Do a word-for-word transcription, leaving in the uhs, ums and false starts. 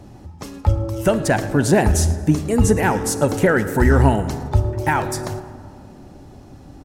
Thumbtack presents the ins and outs of caring for your home. Out.